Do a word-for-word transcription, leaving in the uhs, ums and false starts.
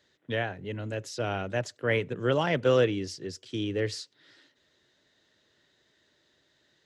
Yeah, you know, that's uh that's great. The reliability is is key. There's